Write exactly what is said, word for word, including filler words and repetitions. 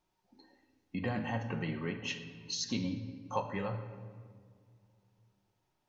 You don't have to be rich, skinny, popular.